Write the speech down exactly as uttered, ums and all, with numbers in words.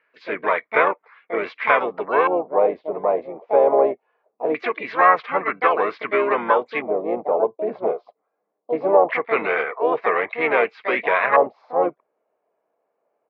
Sue Black Belt, who has travelled the world, raised an amazing family, and he took his last hundred dollars to build a multi-million dollar business. He's an entrepreneur, author and keynote speaker, and I'm so